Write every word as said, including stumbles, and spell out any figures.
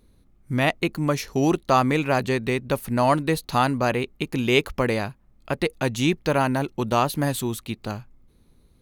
ਮੈਂ ਇੱਕ ਮਸ਼ਹੂਰ ਤਾਮਿਲ ਰਾਜੇ ਦੇ ਦਫ਼ਨਾਉਣ ਦੇ ਸਥਾਨ ਬਾਰੇ ਇੱਕ ਲੇਖ ਪੜ੍ਹਿਆ ਅਤੇ ਅਜੀਬ ਤਰ੍ਹਾਂ ਨਾਲ ਉਦਾਸ ਮਹਿਸੂਸ ਕੀਤਾ।